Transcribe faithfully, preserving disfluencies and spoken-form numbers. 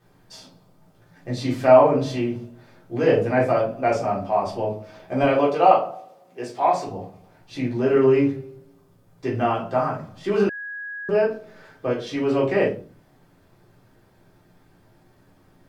And she fell and she lived. And I thought, that's not impossible. And then I looked it up. It's possible. She literally did not die. She was in the bed, but she was okay.